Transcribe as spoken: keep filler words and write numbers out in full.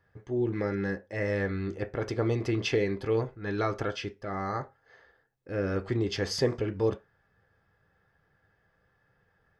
Pullman è, è praticamente in centro, nell'altra città, eh, quindi c'è sempre il bordo